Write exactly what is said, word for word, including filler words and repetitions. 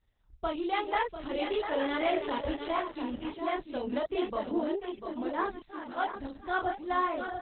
पहिल्यांदाच खरेदी करणाऱ्यांसाठीच्या किमतीतल्या सवलती बघून मला धक्का बसलाय.